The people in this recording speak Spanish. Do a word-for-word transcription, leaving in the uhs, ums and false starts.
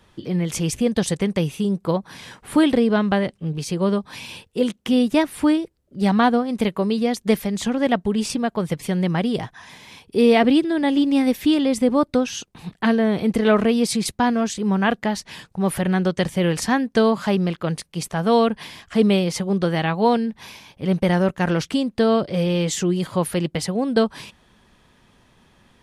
En el seiscientos setenta y cinco fue el rey Bamba visigodo el que ya fue llamado, entre comillas, defensor de la Purísima Concepción de María, eh, abriendo una línea de fieles devotos a la, entre los reyes hispanos y monarcas como Fernando tercero el Santo, Jaime el Conquistador, Jaime segundo de Aragón, el emperador Carlos quinto, eh, su hijo Felipe segundo.